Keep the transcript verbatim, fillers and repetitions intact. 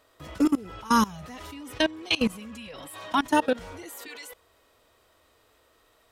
Ooh, ah, that feels amazing deals. On top of this food is